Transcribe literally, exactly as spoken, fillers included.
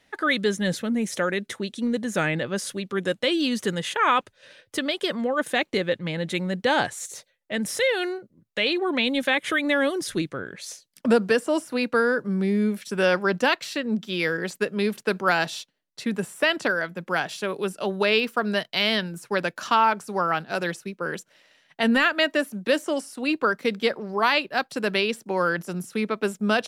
bakery business when they started tweaking the design of a sweeper that they used in the shop to make it more effective at managing the dust. And soon, they were manufacturing their own sweepers. The Bissell sweeper moved the reduction gears that moved the brush to the center of the brush, so it was away from the ends where the cogs were on other sweepers. And that meant this Bissell sweeper could get right up to the baseboards and sweep up as much